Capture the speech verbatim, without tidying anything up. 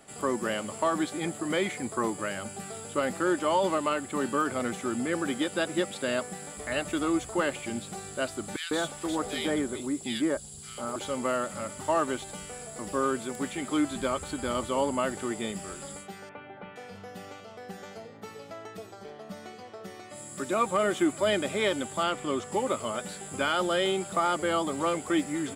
program, the Harvest Information Program. So I encourage all of our migratory bird hunters to remember to get that hip stamp, answer those questions. That's the best source of data that we can get uh, for some of our uh, harvest of birds, which includes the ducks, the doves, all the migratory game birds. For dove hunters who've planned ahead and applied for those quota hunts, Dye Lane, Clybell, and Rum Creek usually